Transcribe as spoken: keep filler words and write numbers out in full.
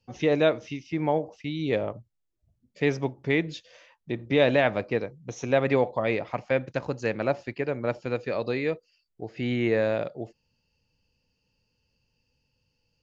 في لعب في في موقع في فيسبوك بيج بتبيع لعبة كده، بس اللعبة دي واقعية حرفيا. بتاخد زي ملف كده، الملف ده فيه قضية وفي